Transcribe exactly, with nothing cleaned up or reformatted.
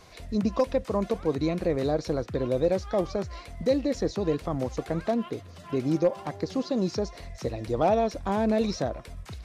Indicó que pronto podrían revelarse las verdaderas causas del deceso del famoso cantante, debido a que sus cenizas serán llevadas a analizar.